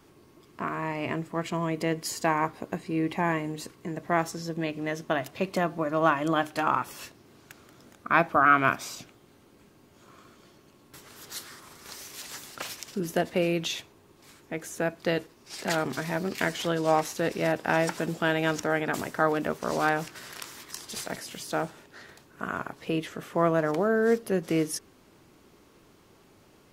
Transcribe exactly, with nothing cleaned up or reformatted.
I unfortunately did stop a few times in the process of making this, but I picked up where the line left off. I promise. Lose that page. Accept it. Um, I haven't actually lost it yet. I've been planning on throwing it out my car window for a while. Just extra stuff. Uh, page for four-letter words. These